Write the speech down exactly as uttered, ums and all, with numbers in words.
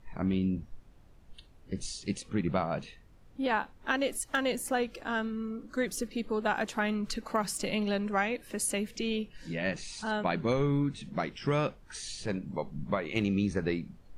I mean, it's it's pretty bad. Yeah, and it's and it's like um, groups of people that are trying to cross to England, right, for safety. Yes, um, by boat, by trucks, and by any means that they